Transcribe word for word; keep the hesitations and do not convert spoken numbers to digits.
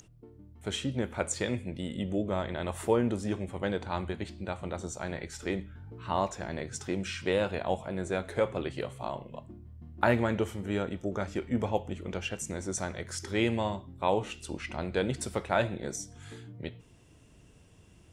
Verschiedene Patienten, die Iboga in einer vollen Dosierung verwendet haben, berichten davon, dass es eine extrem harte, eine extrem schwere, auch eine sehr körperliche Erfahrung war. Allgemein dürfen wir Iboga hier überhaupt nicht unterschätzen. Es ist ein extremer Rauschzustand, der nicht zu vergleichen ist mit